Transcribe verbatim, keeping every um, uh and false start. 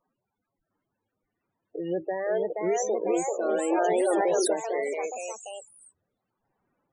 The band recently signed Universal Records.